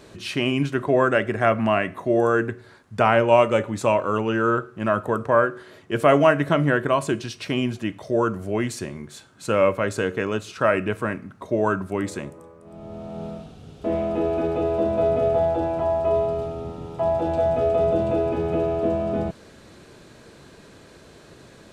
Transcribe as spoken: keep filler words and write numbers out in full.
change the chord. I could have my chord dialogue like we saw earlier in our chord part. If I wanted to come here, I could also just change the chord voicings. So if I say, okay, let's try a different chord voicing.